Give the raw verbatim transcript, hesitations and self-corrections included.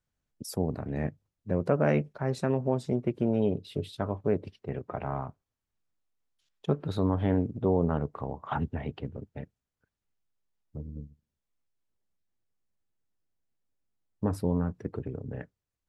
そうだね。で、お互い会社の方針的に出社が増えてきてるから、ちょっとその辺どうなるかわかんないけどね。うん、まあそうなってくるよね。